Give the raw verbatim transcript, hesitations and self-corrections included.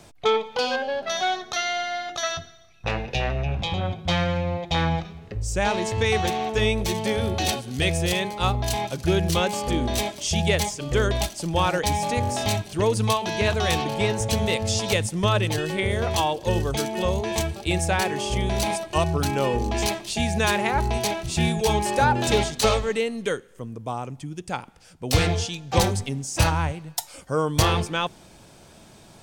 Sally's favorite thing to do is mixing up a good mud stew. She gets some dirt, some water and sticks, throws them all together and begins to mix. She gets mud in her hair, all over her clothes, inside her shoes, up her nose. She's not happy, she won't stop till she's covered in dirt from the bottom to the top. But when she goes inside, her mom's mouth